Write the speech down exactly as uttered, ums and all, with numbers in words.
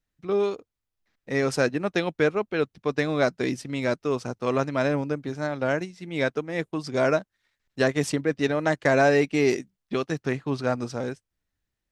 ejemplo, eh, o sea, yo no tengo perro, pero tipo tengo gato. Y si mi gato, o sea, todos los animales del mundo empiezan a hablar y si mi gato me juzgara, ya que siempre tiene una cara de que yo te estoy juzgando, ¿sabes?